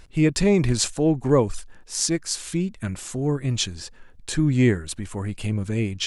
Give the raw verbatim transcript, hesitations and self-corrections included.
He attained his full growth, six feet and four inches, two years before he came of age.